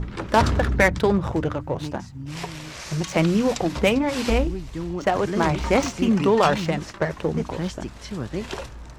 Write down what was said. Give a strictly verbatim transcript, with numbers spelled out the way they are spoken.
tachtig per ton goederen kosten. En met zijn nieuwe containeridee zou het maar zestien dollarcent per ton kosten.